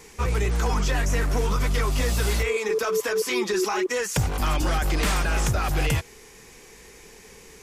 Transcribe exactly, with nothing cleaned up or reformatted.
But it Kojak's and prolific, yo, kids every day in a dubstep scene just like this. I'm rocking it, not stopping it.